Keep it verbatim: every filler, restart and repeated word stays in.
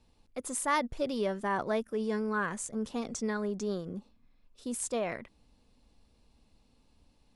It's a sad pity of that likely young lass in Cantonelly Dean. He stared.